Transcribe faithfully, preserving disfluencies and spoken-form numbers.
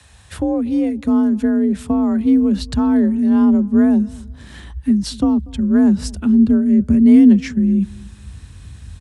Before he had gone very far, he was tired and out of breath, and stopped to rest under a banana tree.